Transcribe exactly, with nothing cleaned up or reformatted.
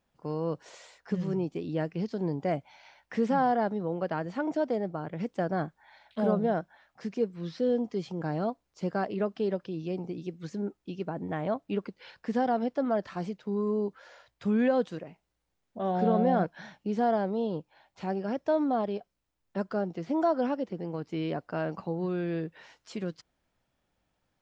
그 그분이 음. 이제 이야기해 줬는데 그 음. 사람이 뭔가 나한테 상처되는 말을 했잖아. 어. 그러면 "그게 무슨 뜻인가요? 제가 이렇게 이렇게 이해했는데 이게 무슨 이게 맞나요?" 이렇게 그 사람이 했던 말을 다시 도 돌려주래. 어. 그러면 이 사람이 자기가 했던 말이 약간 이제 생각을 하게 되는 거지. 약간 거울 치료